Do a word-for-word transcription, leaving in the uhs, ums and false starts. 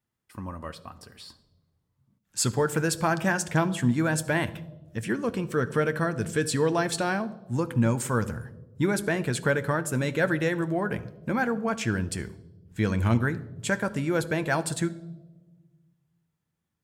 from one of our sponsors. Support for this podcast comes from U S Bank. If you're looking for a credit card that fits your lifestyle, look no further. U S Bank has credit cards that make every day rewarding, no matter what you're into. Feeling hungry? Check out the U S Bank Altitude.